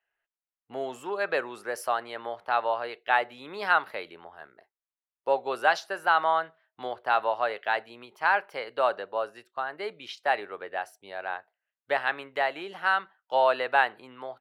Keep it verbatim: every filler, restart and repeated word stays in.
موضوع به روز رسانی محتواهای قدیمی هم خیلی مهمه. با گذشت زمان محتواهای قدیمی تر تعداد بازدید کننده بیشتری رو به دست میارن. به همین دلیل هم غالباً این محتوا